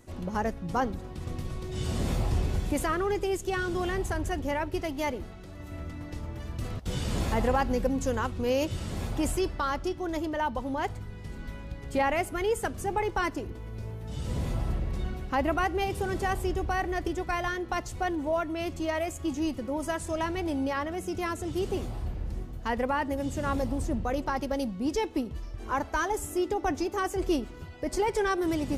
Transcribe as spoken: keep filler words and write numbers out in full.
भारत बंद। किसानों ने तेज किया आंदोलन, संसद घेराव की तैयारी। हैदराबाद निगम चुनाव में किसी पार्टी को नहीं मिला बहुमत, टीआरएस बनी सबसे बड़ी पार्टी। हैदराबाद में एक सौ उनचास सीटों पर नतीजों का ऐलान, पचपन वार्ड में टीआरएस की जीत। दो हज़ार सोलह में निन्यानवे सीटें हासिल की थी। हैदराबाद निगम चुनाव में दूसरी बड़ी पार्टी बनी बीजेपी, अड़तालीस सीटों पर जीत हासिल की। पिछले चुनाव में मिली थी